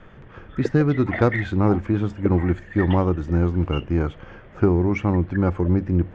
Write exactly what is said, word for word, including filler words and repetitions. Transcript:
Πιστεύετε ότι κάποιοι συνάδελφοί σας στην κοινοβουλευτική ομάδα της Νέας Δημοκρατίας θεωρούσαν ότι με αφορμή την